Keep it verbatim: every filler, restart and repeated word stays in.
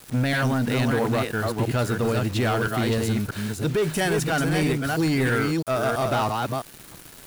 Maryland and or Rutgers because of the way the geography is. And the Big Ten has kind of made it clear uh, about